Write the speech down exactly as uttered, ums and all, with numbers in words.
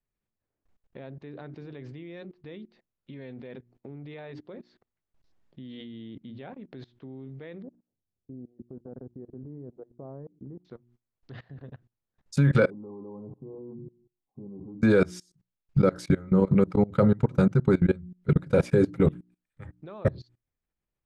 Eh, Antes, antes del ex dividend date y vender un día después y, y ya, y pues tú vendes y pues te recibes el dividendo ahí suave y listo. Sí, claro. Lo, lo bueno es que en esos días la acción no, no tuvo un cambio importante, pues bien, pero ¿qué tal si desplome? No,